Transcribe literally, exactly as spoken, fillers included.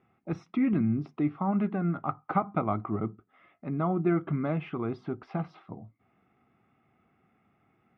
As students, they founded an a cappella group, and now they're commercially successful.